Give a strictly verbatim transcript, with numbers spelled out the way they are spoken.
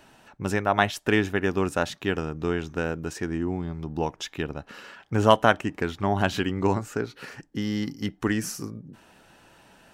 mas ainda há mais três vereadores à esquerda, dois da, da C D U e um do Bloco de Esquerda. Nas autárquicas não há geringonças e, e por isso